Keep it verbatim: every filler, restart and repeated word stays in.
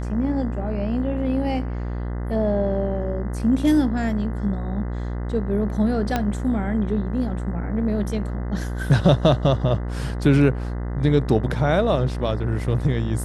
晴天的主要原因就是因为，呃，晴天的话，你可能就比如朋友叫你出门，你就一定要出门，就没有借口了。就是那个躲不开了，是吧？就是说那个意思。